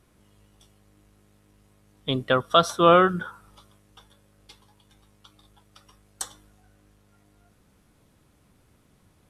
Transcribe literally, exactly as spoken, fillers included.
Enter password.